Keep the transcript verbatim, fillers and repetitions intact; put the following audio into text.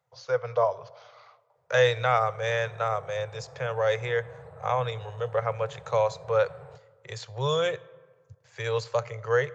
seven dollars. Hey, nah, man, nah, man. This pen right here, I don't even remember how much it costs, but it's wood, feels fucking great.